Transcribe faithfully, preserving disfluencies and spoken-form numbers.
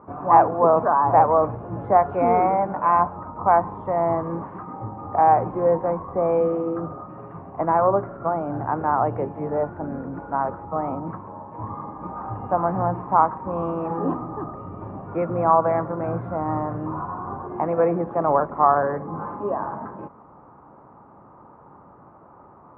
That will that will check in, ask questions, uh, do as I say, and I will explain. I'm not like a do this and not explain. Someone who wants to talk to me, give me all their information. Anybody who's going to work hard. Yeah.